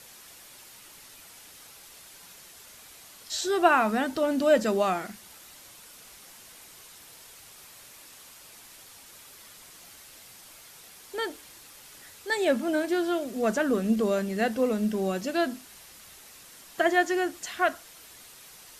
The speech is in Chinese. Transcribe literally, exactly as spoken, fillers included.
是吧？原来多伦多也叫沃尔。那那也不能就是我在伦敦，你在多伦多，这个大家这个差